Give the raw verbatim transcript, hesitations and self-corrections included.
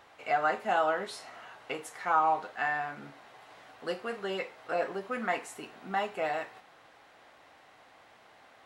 L A Colors. It's called um, Liquid Lip, uh, Liquid Make Makeup